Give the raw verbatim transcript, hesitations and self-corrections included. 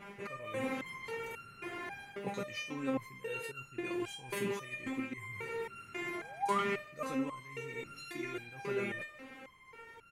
كرمه وقد اشتهر في الآفاق بأوصاف الخير كلها. دخلوا عليه في من دخل من